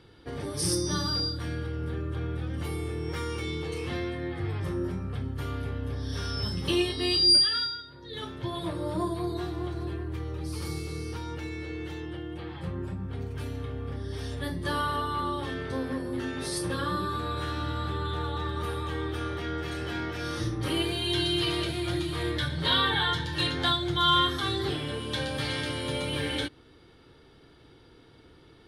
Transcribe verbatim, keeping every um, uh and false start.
Pag-ibig na lubos natapos na, pinangarap kitang mahalin.